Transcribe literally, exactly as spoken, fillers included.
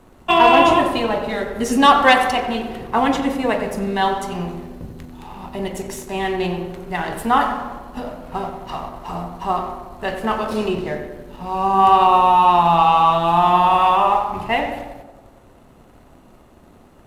I want you to feel like you're, this is not breath technique, I want you to feel like it's melting and it's expanding down. It's not ha, ha, ha, ha, ha. That's not what we need here. Ha, okay?